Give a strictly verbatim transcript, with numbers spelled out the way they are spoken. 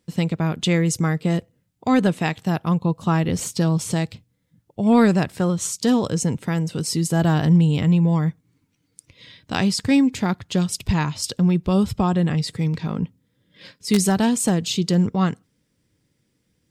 Think about Jerry's Market, or the fact that Uncle Clyde is still sick, or that Phyllis still isn't friends with Suzetta and me anymore. The ice cream truck just passed, and we both bought an ice cream cone. Suzetta said she didn't want